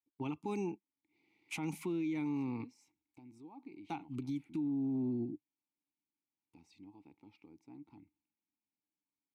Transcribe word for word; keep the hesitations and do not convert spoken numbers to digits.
walaupun transfer yang tak begitu dass ich noch auf etwas stolz sein kann.